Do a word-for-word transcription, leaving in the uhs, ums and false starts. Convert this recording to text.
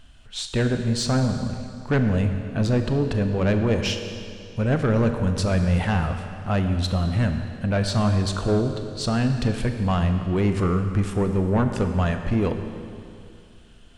stared at me silently, grimly, as I told him what I wished. Whatever eloquence I may have, I used on him, and I saw his cold, scientific mind waver before the warmth of my appeal.